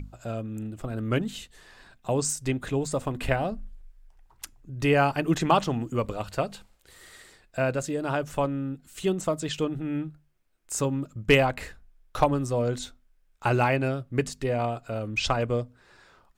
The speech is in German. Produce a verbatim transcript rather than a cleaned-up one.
ähm, von einem Mönch aus dem Kloster von Kerl, der ein Ultimatum überbracht hat, äh, dass ihr innerhalb von vierundzwanzig Stunden zum Berg kommen sollt, alleine mit der ähm, Scheibe